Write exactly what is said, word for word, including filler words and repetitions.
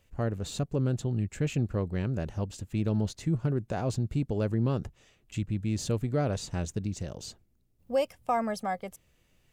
part of a supplemental nutrition program that helps to feed almost two hundred thousand people every month. G P B's Sophie Gratis has the details. Wick Farmers Markets.